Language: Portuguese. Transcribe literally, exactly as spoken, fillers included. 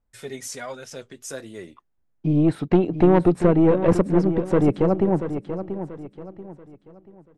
diferencial dessa pizzaria aí. E isso, tem, tem uma pizzaria, essa mesma pizzaria aqui, ela tem uma,